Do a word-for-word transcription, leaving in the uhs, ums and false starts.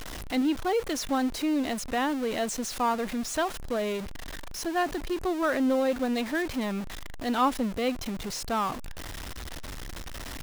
and he played this one tune as badly as his father himself played, so that the people were annoyed when they heard him, and often begged him to stop.